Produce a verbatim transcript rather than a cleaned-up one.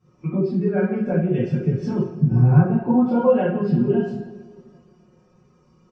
Considerar mentalidade essa atenção, nada como trabalhar com segurança.